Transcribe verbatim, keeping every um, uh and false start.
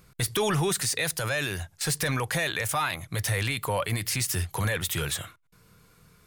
Hvis du vil huskes efter valget, så stem lokal erfaring med Tage Leegaard ind i Thisted kommunalbestyrelse.